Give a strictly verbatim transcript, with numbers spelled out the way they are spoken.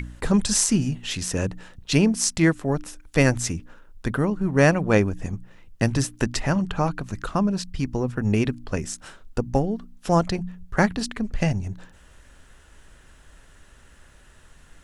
"Come to see," she said, "James Steerforth's Fancy, the girl who ran away with him, and is the town talk of the commonest people of her native place, the bold, flaunting, practised companion